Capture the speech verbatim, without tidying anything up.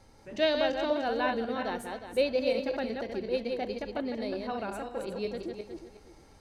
joyobal towgal laabi nogas ɓeyde hen capanɗe tati ɓeyde kadi capanɗe nayyi hawra sappo e jeetati